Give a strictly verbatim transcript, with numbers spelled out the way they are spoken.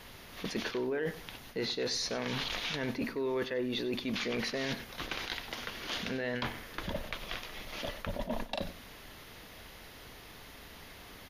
It's a cooler. It's just some empty cooler which I usually keep drinks in. And then